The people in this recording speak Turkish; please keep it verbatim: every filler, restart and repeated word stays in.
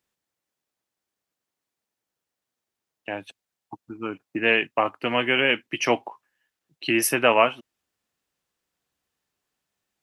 Gerçekten çok güzel. Bir de baktığıma göre birçok kilise de var.